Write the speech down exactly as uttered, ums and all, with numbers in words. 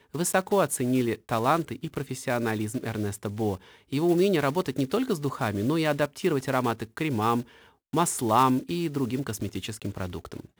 высоко оценили таланты и профессионализм Эрнеста Бо, его умение работать не только с духами, но и адаптировать ароматы к кремам, маслам и другим косметическим продуктам.